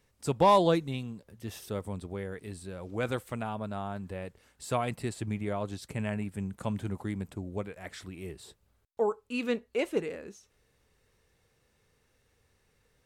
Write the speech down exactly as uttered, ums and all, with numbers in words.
So ball lightning, just so everyone's aware, is a weather phenomenon that scientists and meteorologists cannot even come to an agreement to what it actually is. Or even if it is.